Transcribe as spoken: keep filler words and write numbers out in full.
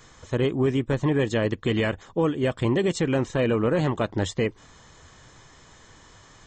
Sari wezipesini berja edip gelýär. Ol ýakynda geçirilen saýlawlara hem gatnaşdy.